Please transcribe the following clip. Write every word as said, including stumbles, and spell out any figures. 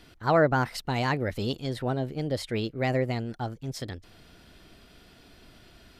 Auerbach's biography is one of industry rather than of incident.